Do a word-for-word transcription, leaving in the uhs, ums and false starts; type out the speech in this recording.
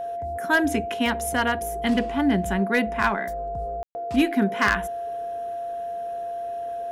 clumsy camp setups, and dependence on grid power. You can pass.